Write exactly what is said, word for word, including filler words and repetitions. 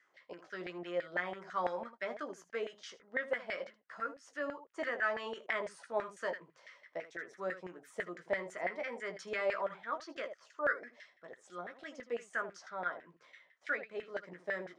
including near Langholm, Bethells Beach, Riverhead, Copesville, Titirangi and Swanson. Vector is working with Civil Defence and N Z T A on how to get through, but it's likely to be some time. Three people are confirmed